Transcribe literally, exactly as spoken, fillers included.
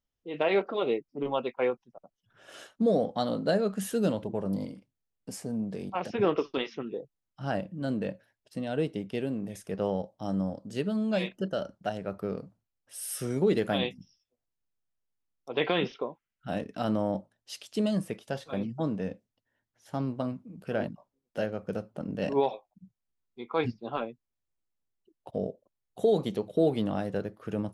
え、大学まで車で通ってた？もう、あの、大学すぐのところに住んでいあ、たんです。すぐのとこに住んで。はい。なんで、普通に歩いて行けるんですけど、あの、自分が行っはい。てた大学、すごいでかいんはい。ですよ。あ、でかいんですか？はい。あの、敷地面積確かはい。日本でさんばんくはい。らいの大学だったんで、うわ、でかいっすね。はい。こう、講義と講義の間で車